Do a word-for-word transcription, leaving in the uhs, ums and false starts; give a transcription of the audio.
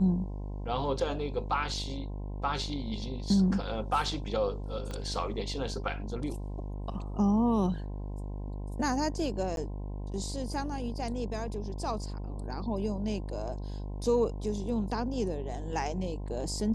嗯，然后在那个巴西，巴西已经是、嗯、呃巴西比较呃少一点，现在是百分之六。哦，那它这个是相当于在那边就是造厂，然后用那个周就是用当地的人来那个生